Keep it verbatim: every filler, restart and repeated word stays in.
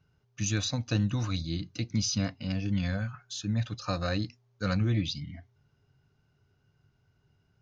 Plusieurs centaines d'ouvriers, techniciens et ingénieurs se mirent au travail dans la nouvelle usine.